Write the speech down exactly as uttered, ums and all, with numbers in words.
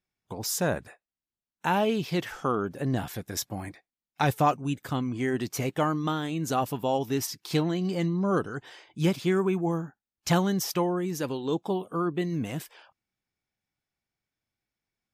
Cole said. I had heard enough at this point. I thought we'd come here to take our minds off of all this killing and murder, yet here we were, telling stories of a local urban myth,